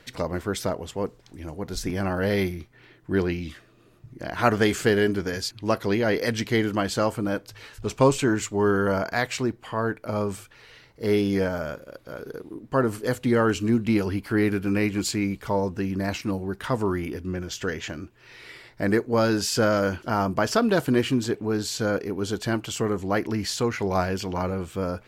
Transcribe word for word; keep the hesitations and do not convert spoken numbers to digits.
Club. My first thought was, what, you know, what does the N R A really, how do they fit into this? Luckily, I educated myself in that those posters were uh, actually part of a uh, uh, part of F D R's New Deal. He created an agency called the National Recovery Administration. And it was, uh, um, by some definitions, it was uh, it was an attempt to sort of lightly socialize a lot of uh,